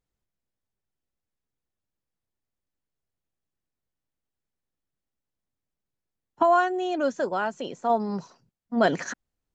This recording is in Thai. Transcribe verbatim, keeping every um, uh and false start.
เพราะว่านี่รู้สึกว่าสีส้มเหมือน